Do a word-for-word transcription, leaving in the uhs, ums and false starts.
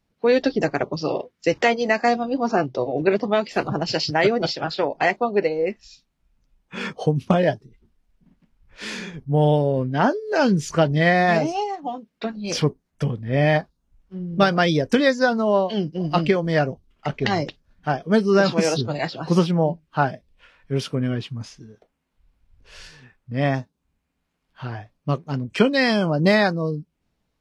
こういう時だからこそ、絶対に中山美穂さんと小倉智之さんの話はしないようにしましょう。あやこんぐです。ほんまやで。もう、なんなんすかね。ねえ、本当に。ちょっとね。うん、まあまあいいや。とりあえずあの、うんうんうん、明けおめやろう。明けおめ。はい。はい。おめでとうございます。よろしくお願いします。今年も、はい。よろしくお願いします。ね。はい。まあ、あの、去年はね、あの、